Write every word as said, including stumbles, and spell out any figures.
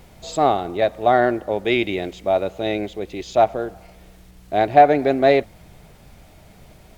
Son, yet learned obedience by the things which he suffered, and having been made